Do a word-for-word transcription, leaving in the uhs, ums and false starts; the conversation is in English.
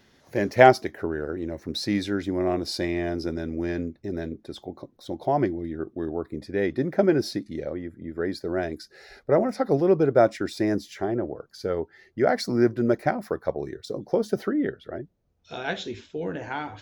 fantastic career. You know, from Caesars, you went on to Sands, and then Wynn, and then to Snoqualmie, where you're, where you're working today. Didn't come in as C E O. You've, you've raised the ranks. But I want to talk a little bit about your Sands China work. So you actually lived in Macau for a couple of years, so close to three years, right? Uh, actually, four and a half.